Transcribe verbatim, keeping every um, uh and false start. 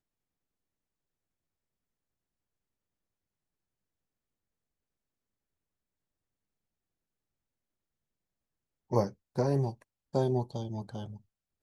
Ouais, carrément, carrément, carrément, carrément.